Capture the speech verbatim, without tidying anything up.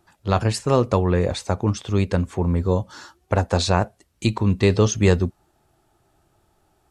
La resta del tauler està construït en formigó pretesat i conté dos viaductes.